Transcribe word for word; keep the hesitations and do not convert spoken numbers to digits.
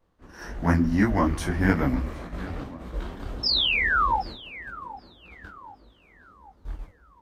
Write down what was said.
when you want to hear them.